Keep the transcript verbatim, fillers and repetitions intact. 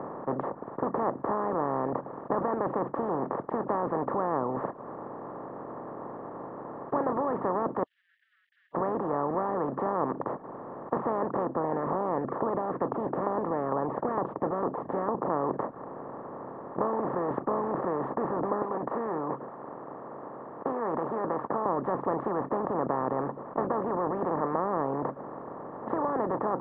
Phuket, Thailand, November fifteenth, two thousand twelve. When the voice erupted radio, Riley jumped. The sandpaper in her hand slid off the teak handrail and scratched the boat's gel coat. Bonefish, bonefish, this is Merlin too. Eerie to hear this call just when she was thinking about him, as though he were reading her mind. She wanted to talk